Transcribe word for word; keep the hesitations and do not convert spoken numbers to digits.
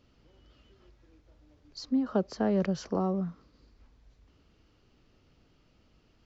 смех отца ярослава